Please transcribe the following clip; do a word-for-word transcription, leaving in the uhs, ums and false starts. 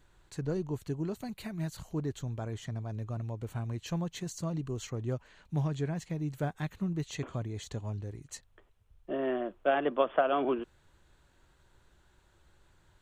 ابتدای گفتگو لطفاً کمی از خودتون برای شنوندگان ما بفرمایید. شما چه سالی به استرالیا مهاجرت کردید و اکنون به چه کاری اشتغال دارید؟ بله، با سلام حضور.